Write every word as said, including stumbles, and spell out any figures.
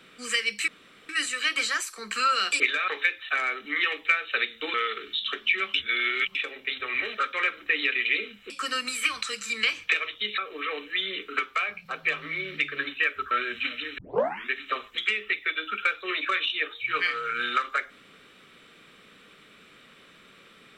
Vous avez pu mesurer déjà ce qu'on peut... Et là, en fait, ça a mis en place avec d'autres euh, structures de différents pays dans le monde, dans la bouteille allégée. Économiser, entre guillemets. Faire liquide, aujourd'hui, le pack a permis d'économiser à peu près d'une ville d'habitants. L'idée, c'est que de toute façon, il faut agir sur euh, l'impact